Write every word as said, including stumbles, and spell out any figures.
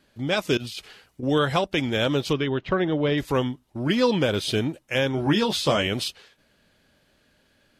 methods were helping them, and so they were turning away from real medicine and real science.